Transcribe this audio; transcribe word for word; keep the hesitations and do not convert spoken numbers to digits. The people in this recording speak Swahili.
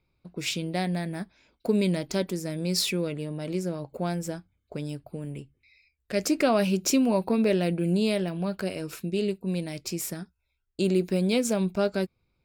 kushindana na kumi na tatu za Misri waliomaliza wa kwanza kwenye kundi. Katika wahitimu wa kombe la dunia la mwaka elfu mbili kumi na tisa, ilipenyeza mpaka